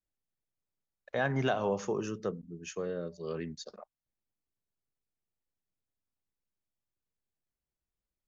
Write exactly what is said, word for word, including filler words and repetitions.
يعني لا، هو فوق جوتا بشوية صغيرين بصراحة.